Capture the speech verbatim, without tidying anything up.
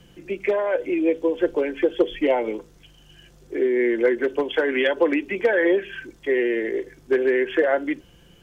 política y de consecuencia social. Eh, la irresponsabilidad política es que desde ese ámbito